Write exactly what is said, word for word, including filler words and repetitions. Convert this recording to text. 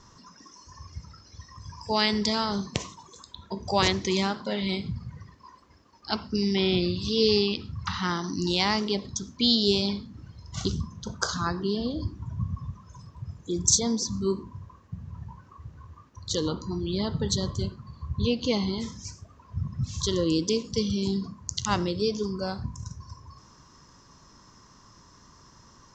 Coin था और coin तो यहाँ पर है। अब मैं ये हाँ ये आ गया। अब तो पी है, एक तो खा गया है ये जेम्स बुक। चलो अब हम यहाँ पर जाते हैं। ये क्या है, चलो ये देखते हैं। हाँ मैं दे दूँगा।